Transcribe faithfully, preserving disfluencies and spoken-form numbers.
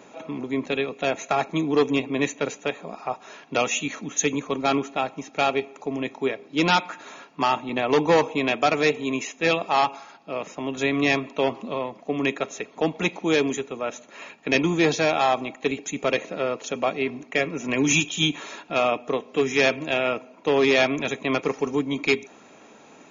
Mluvím tedy o té státní úrovni ministerstvech a dalších ústředních orgánů státní správy, komunikuje jinak, má jiné logo, jiné barvy, jiný styl a samozřejmě to komunikaci komplikuje, může to vést k nedůvěře a v některých případech třeba i ke zneužití, protože to je, řekněme, pro podvodníky